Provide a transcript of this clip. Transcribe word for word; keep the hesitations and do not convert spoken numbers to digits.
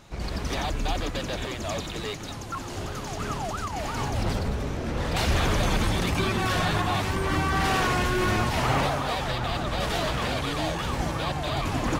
Wir haben Nadelbänder für ihn ausgelegt.